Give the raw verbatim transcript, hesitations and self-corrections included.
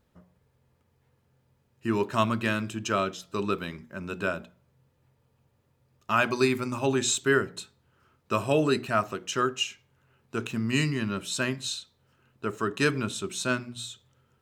He will come again to judge the living and the dead. I believe in the Holy Spirit, the Holy Catholic Church, the communion of saints, the forgiveness of sins,